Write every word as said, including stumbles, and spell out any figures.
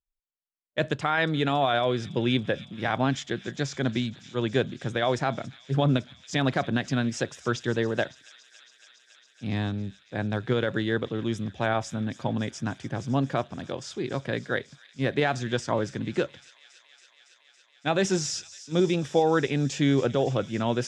At the time, you know, I always believed that the Avalanche, they're just going to be really good because they always have been. They won the Stanley Cup in nineteen ninety-six, the first year they were there. And and they're good every year, but they're losing the playoffs, and then it culminates in that two thousand one Cup, and I go, sweet, okay, great. Yeah, the Avs are just always going to be good. Now, this is moving forward into adulthood. You know, this